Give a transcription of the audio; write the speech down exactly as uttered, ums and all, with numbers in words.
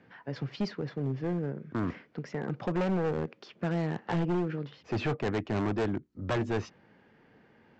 à son fils ou à son neveu. Mmh. Donc c'est un problème qui paraît à régler aujourd'hui. C'est sûr qu'avec un modèle balsacien,